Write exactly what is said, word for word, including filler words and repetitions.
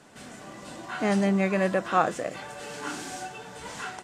and then you're going to deposit.